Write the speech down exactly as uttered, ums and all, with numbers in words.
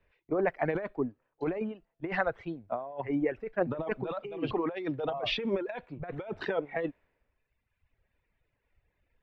يقول لك انا باكل قليل ليه انا تخين؟ اه هي الفكره انت بتاكل ايه؟ ده انا مش قليل، ده انا آه. بشم الاكل بدخن. حلو.